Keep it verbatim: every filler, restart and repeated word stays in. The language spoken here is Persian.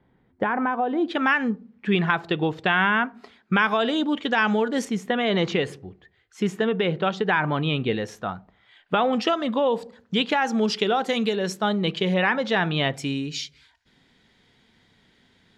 در مقاله‌ای که من تو این هفته گفتم، مقاله‌ای بود که در مورد سیستم ان اچ اس بود، سیستم بهداشت درمانی انگلستان، و اونجا میگفت یکی از مشکلات انگلستان اینه که هرم جمعیتیش